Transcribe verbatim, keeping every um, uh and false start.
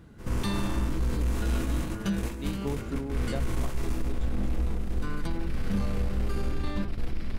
we go through the